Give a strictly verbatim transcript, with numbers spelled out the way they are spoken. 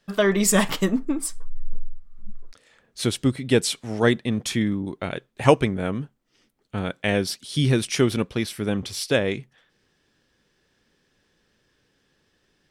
thirty seconds. So Spook gets right into uh, helping them uh, as he has chosen a place for them to stay.